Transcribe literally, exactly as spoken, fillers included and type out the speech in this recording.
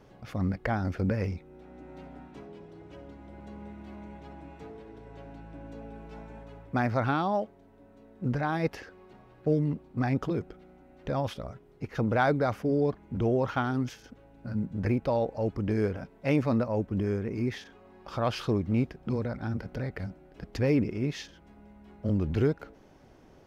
van de K N V B. Mijn verhaal draait om mijn club, Telstar. Ik gebruik daarvoor doorgaans een drietal open deuren. Een van de open deuren is, gras groeit niet door eraan te trekken. De tweede is, onder druk